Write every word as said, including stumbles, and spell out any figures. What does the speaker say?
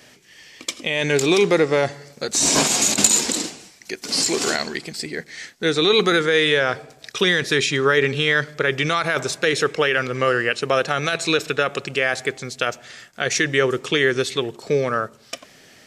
And there's a little bit of a, let's get this slid around where you can see here. There's a little bit of a uh, clearance issue right in here, but I do not have the spacer plate under the motor yet. So by the time that's lifted up with the gaskets and stuff, I should be able to clear this little corner.